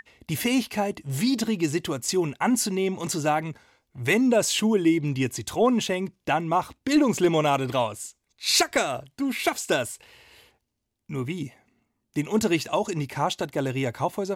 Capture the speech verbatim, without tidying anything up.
Die Fähigkeit, widrige Situationen anzunehmen und zu sagen, wenn das Schulleben dir Zitronen schenkt, dann mach Bildungslimonade draus. Chaka, du schaffst das! Nur wie? Den Unterricht auch in die Karstadt Galeria Kaufhäuser